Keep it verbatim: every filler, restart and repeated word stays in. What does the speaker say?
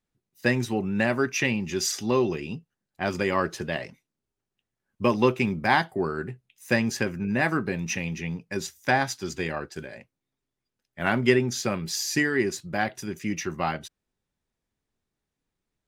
things will never change as slowly as they are today. But looking backward, things have never been changing as fast as they are today. And I'm getting some serious Back to the Future vibes.